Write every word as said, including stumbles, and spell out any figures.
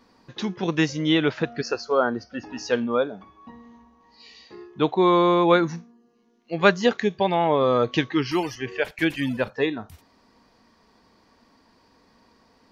Tout pour désigner le fait que ça soit un let's play spécial Noël. Donc euh, ouais, vous, on va dire que pendant euh, quelques jours je vais faire que du Undertale.